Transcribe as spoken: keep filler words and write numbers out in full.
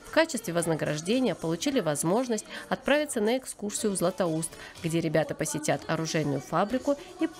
В качестве вознаграждения получили возможность отправиться на экскурсию в Златоуст, где ребята посетят оружейную фабрику и